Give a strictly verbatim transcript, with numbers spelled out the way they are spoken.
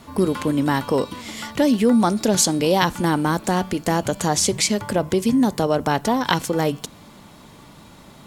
गुरु पूर्णिमाको र यो मन्त्रसँगै आफ्ना माता पिता तथा शिक्षक र विभिन्न तवरबाट आफूलाई